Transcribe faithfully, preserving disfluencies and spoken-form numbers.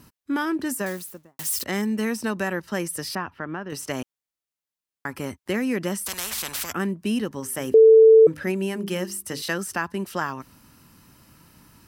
Mom deserves the best, and there's no better place to shop for Mother's Day. Market. They're your destination for unbeatable savings, from premium gifts to show-stopping flowers.